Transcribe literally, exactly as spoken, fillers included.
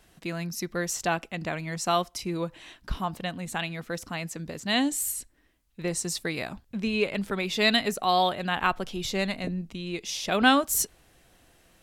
feeling super stuck and doubting yourself to confidently signing your first clients in business, this is for you. The information is all in that application in the show notes.